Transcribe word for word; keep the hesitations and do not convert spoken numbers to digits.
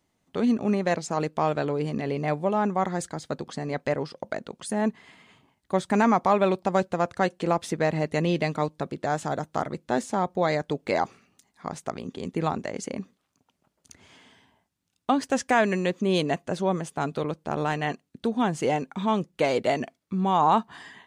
universaalipalveluihin, eli neuvolaan, varhaiskasvatukseen ja perusopetukseen, koska nämä palvelut tavoittavat kaikki lapsiperheet ja niiden kautta pitää saada tarvittaessa apua ja tukea haastavinkiin tilanteisiin. Onko tässä käynyt nyt niin, että Suomesta on tullut tällainen tuhansien hankkeiden maa,